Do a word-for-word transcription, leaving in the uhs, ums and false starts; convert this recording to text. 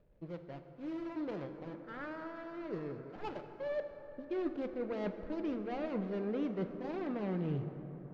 Just a few minutes, and I love it. You get to wear pretty robes and lead the ceremony.